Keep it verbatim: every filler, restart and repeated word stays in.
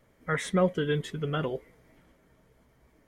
are smelted into the metal.